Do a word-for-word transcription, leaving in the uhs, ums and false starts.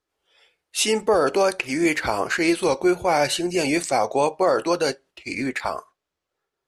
新波尔多体育场是一座规划兴建于法国波尔多的体育场。